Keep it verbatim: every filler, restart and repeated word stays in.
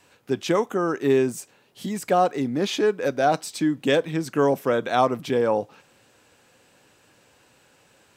The Joker is, he's got a mission, and that's to get his girlfriend out of jail.